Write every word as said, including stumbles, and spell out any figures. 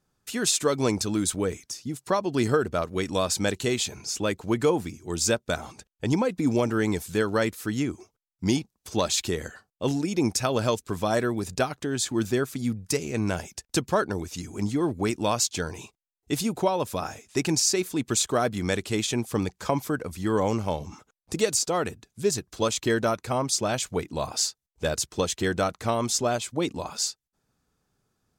If you're struggling to lose weight, you've probably heard about weight loss medications like Wegovy or Zepbound, and you might be wondering if they're right for you. Meet PlushCare, a leading telehealth provider with doctors who are there for you day and night to partner with you in your weight loss journey. If you qualify, they can safely prescribe you medication from the comfort of your own home. To get started, visit plushcare.com slash weight loss. That's plushcare.com slash weight loss.